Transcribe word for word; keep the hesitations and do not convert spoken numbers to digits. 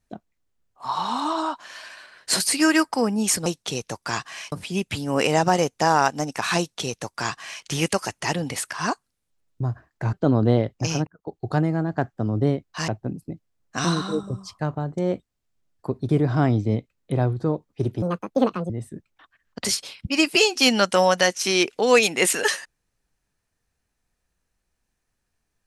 た。ああ、卒業旅行にその背景とか、フィリピンを選ばれた何か背景とか、理由とかってあるんですか？まあ、があったので、なええ、かなかこうお金がなかったので、はい。だったんですね。なので、こうあ近場で、こう行ける範囲で選ぶとフィリピンだったっていうような感じです。私、フィリピン人の友達多いんです。